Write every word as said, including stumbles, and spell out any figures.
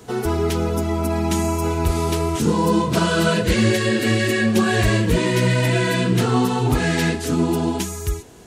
Tubadili